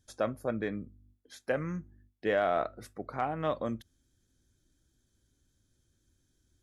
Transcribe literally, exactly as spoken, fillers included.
stammt von den Stämmen der Spokane und